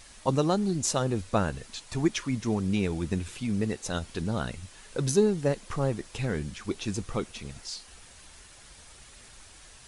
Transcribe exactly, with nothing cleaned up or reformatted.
On the London side of Barnet, to which we draw near within a few minutes after nine, observe that private carriage which is approaching us.